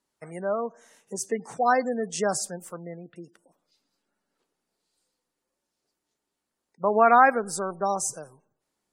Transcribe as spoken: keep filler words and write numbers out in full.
You know, it's been quite an adjustment for many people. But what I've observed also